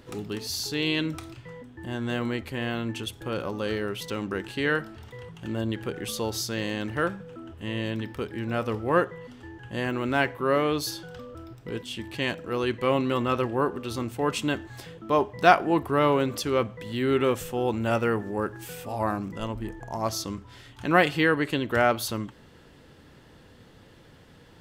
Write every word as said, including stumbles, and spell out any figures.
will be seen. And then we can just put a layer of stone brick here. And then you put your soul sand here. And you put your nether wart. And when that grows, which you can't really bone meal nether wart, which is unfortunate, but that will grow into a beautiful nether wart farm. That'll be awesome. And right here we can grab some